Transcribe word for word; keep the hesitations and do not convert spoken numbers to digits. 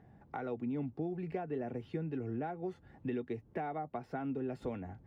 a la opinión pública de la región de los lagos de lo que estaba pasando en la zona.